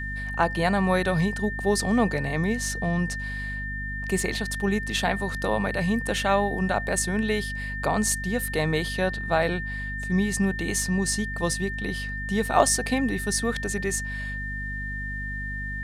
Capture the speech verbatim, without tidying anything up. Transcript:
auch gerne mal da hindrücke, wo es unangenehm ist und gesellschaftspolitisch einfach da mal dahinter schaue und auch persönlich ganz tief gehen möchte, weil für mich ist nur das Musik, was wirklich tief rauskommt. Ich versuche, dass ich das